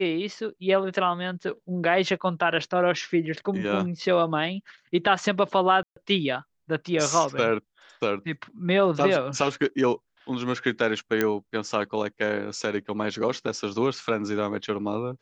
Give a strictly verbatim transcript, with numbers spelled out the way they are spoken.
é isso, e é literalmente um gajo a contar a história aos filhos de como Yeah. conheceu a mãe e está sempre a falar da tia, da tia Robin. Certo, certo. Tipo, meu Sabes, Deus. sabes que eu, um dos meus critérios para eu pensar qual é que é a série que eu mais gosto, dessas duas, Friends e How I Met Your Mother,